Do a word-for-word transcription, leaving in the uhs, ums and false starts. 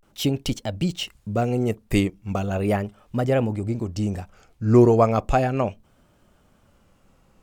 chieng' tich abich bang' nyithi mbalariany ma Jaramogi Oginga Odinga loro wang' apaya no